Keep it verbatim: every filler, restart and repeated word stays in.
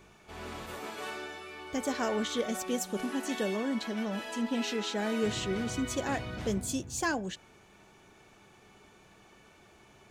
大家好，我是 S B S 普通话记者娄任陈龙，今天是十二月十日星期二，本期下午